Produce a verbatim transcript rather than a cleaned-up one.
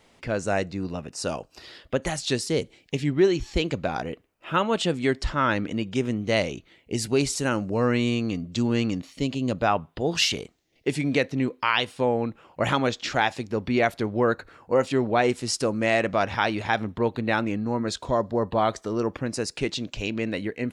because I do love it so. But that's just it. If you really think about it, how much of your time in a given day is wasted on worrying and doing and thinking about bullshit? If you can get the new iPhone, or how much traffic there'll be after work, or if your wife is still mad about how you haven't broken down the enormous cardboard box the Little Princess kitchen came in that your